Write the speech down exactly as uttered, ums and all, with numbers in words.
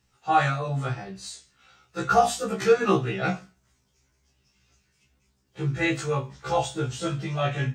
higher overheads. The cost of a kernel beer compared to a cost of something like a